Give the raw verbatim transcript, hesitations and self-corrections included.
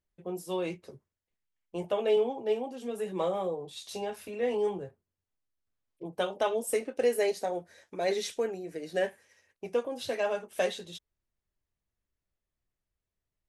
com dezoito. Então nenhum nenhum dos meus irmãos tinha filho ainda. Então estavam sempre presentes, estavam mais disponíveis, né. Então quando chegava festa de